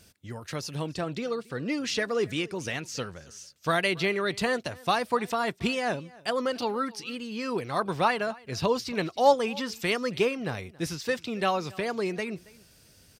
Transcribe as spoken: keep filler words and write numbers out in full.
Your trusted hometown dealer for new Chevrolet vehicles and service. Friday, January tenth at five forty-five p.m., Elemental Roots E D U in Arbor Vitae is hosting an all-ages family game night. This is fifteen dollars a family, and they